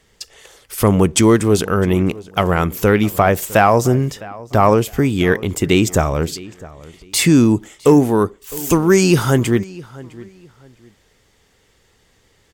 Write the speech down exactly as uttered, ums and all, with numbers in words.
from what George was earning around thirty-five thousand dollars per year in today's dollars to over three hundred